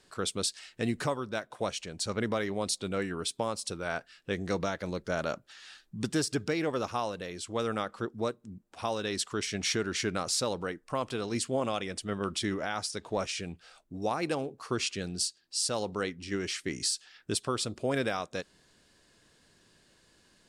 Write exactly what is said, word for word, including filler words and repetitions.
Christmas, and you covered that question. So if anybody wants to know your response to that, they can go back and look that up. But this debate over the holidays, whether or not what holidays Christians should or should not celebrate, prompted at least one audience member to ask the question, why don't Christians celebrate Jewish feasts? This person pointed out that